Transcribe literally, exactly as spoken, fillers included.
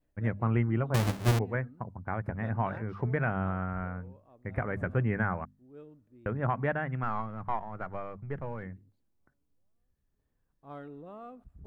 Có nhiều Quang Linh Vlog hay Hùng Mục ấy, họ quảng cáo chẳng lẽ họ lại không biết là cái kẹo này sản xuất như thế nào à? Giống như họ biết đấy nhưng mà họ giả vờ không biết thôi.